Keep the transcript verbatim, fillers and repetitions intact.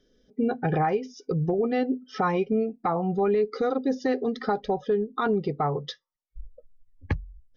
Reis, Bohnen, Feigen, Baumwolle, Kürbisse und Kartoffeln angebaut.